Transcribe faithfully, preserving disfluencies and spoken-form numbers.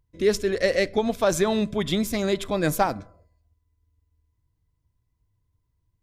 texto ele, é, é como fazer um pudim sem leite condensado.